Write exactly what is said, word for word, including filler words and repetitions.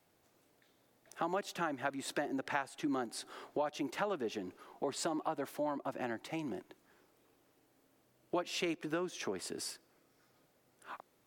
How much time have you spent in the past two months watching television or some other form of entertainment? What shaped those choices?